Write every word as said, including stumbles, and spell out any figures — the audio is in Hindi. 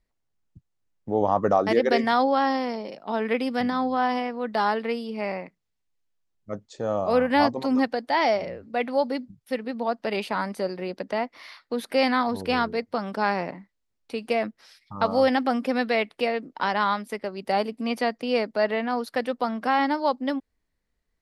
वो वहां पे डाल दिया अरे बना करेगी। हुआ है, ऑलरेडी बना हम्म, हुआ है, वो डाल रही है। अच्छा। और ना हाँ तो मतलब। तुम्हें पता है, हम्म, बट वो भी फिर भी बहुत परेशान चल रही है, पता है। उसके ना उसके ओहो। यहाँ पे एक पंखा है, ठीक है। अब वो हाँ। है ना पंखे में बैठ के आराम से कविताएं लिखनी चाहती है, पर है ना उसका जो पंखा है ना वो अपने